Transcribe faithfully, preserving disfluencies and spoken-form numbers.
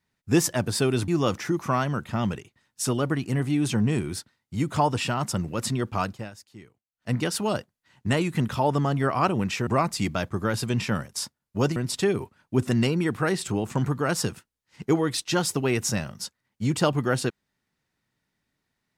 This episode is, you love true crime or comedy, celebrity interviews or news, you call the shots on what's in your podcast queue. And guess what? Now you can call them on your auto insurance, brought to you by Progressive Insurance. Whether it's too, with the Name Your Price tool from Progressive. It works just the way it sounds. You tell Progressive.